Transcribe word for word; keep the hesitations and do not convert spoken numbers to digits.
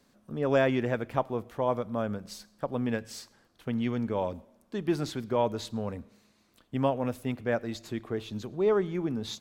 Let me allow you to have a couple of private moments, a couple of minutes between you and God. Do business with God this morning. You might want to think about these two questions. Where are you in the